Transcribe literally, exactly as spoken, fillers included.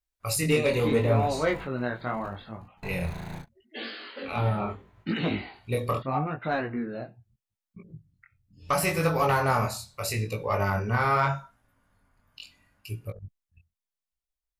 pasti dia nggak jauh beda mas. Wait for the next hour or so. Yeah. Uh, lihat per- so I'm gonna try to do that. Pasti tetap Onana mas, pasti tetap Onana. Keeper.